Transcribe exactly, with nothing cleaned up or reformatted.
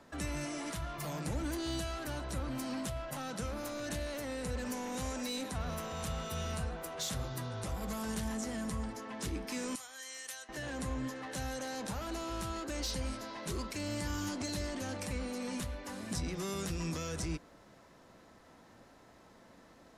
অমূল্য রতন আদরের মনিহার, সব বাবারা যেমন ঠিক মায়েরা তেমন, তারা ভালোবেসে বুকে আগলে রাখে জীবন বাজি।